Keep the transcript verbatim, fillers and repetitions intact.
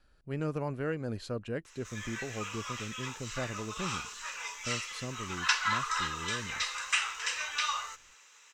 We know that on very many subjects, different people hold different and incompatible opinions. Hence, some beliefs must be erroneous.